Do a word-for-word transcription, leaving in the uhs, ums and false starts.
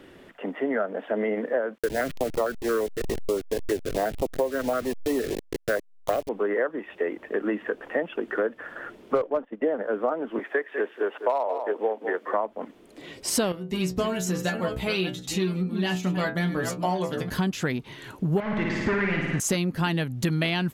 continue on this. I mean, uh, the National Guard Bureau is a national program, obviously. It affects probably every state, at least it potentially could. But once again, as long as we fix this this fall, it won't be a problem. So these bonuses that were paid to National Guard members all over the country won't experience the same kind of demand